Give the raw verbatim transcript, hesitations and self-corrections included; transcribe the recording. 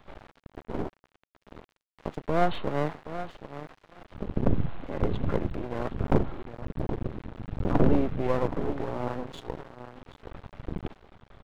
It's a brush there. It is pretty beat up. I'll leave the other blue ones.